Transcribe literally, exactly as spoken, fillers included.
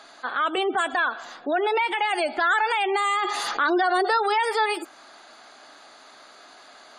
அப்படின்னு பார்த்தா ஒண்ணுமே கிடையாது. காரணம் என்ன? அங்க வந்து உயர்கல்வி